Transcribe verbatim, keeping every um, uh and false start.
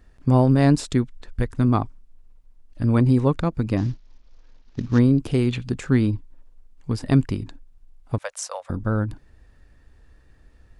Moleman stooped to pick them up, and when he looked up again, the green cage of the tree was emptied of its silver bird.